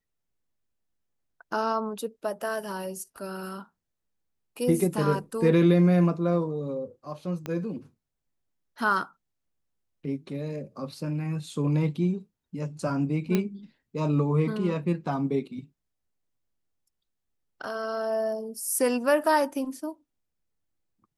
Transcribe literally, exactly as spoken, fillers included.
आ, मुझे पता था इसका। ठीक है, किस तेरे धातु। तेरे लिए मैं मतलब ऑप्शंस दे दूं? हाँ। ठीक है, ऑप्शन है सोने की, या चांदी की, हम्म। या लोहे की, हम्म। या फिर तांबे की। सिल्वर का आई थिंक सो।